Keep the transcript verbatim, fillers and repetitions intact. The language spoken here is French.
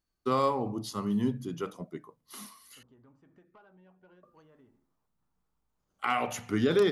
ça, au bout de cinq minutes, tu es déjà trempé, quoi. Ok, donc c'est peut-être pas la meilleure période pour y aller. Alors, tu peux y aller,